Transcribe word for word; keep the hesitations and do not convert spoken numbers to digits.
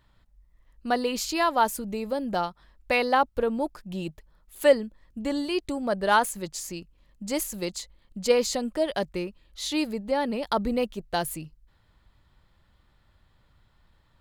Malaysia Vasudevan ਦਾ ਪਹਿਲਾ ਪ੍ਰਮੁੱਖ ਗੀਤ ਫ਼ਿਲਮ ਦਿੱਲੀ ਟੂ ਮਦਰਾਸ ਵਿੱਚ ਸੀ, ਜਿਸ ਵਿੱਚ ਜੈਸ਼ੰਕਰ ਅਤੇ ਸ਼੍ਰੀਵਿਦਿਆ ਨੇ ਅਭਿਨੈ ਕੀਤਾ ਸੀ।